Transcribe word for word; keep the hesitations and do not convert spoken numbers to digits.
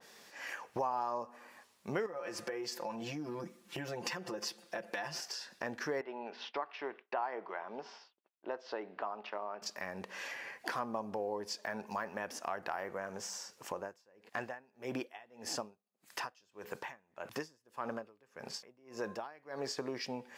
While Miro is based on you using templates at best and creating structured diagrams. Let's say Gantt charts and Kanban boards and mind maps are diagrams for that sake. And then maybe adding some touches with the pen. But this is the fundamental difference. It is a diagramming solution